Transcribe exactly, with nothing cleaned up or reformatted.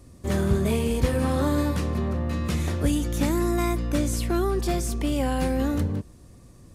Though later on we can let this room just be our room.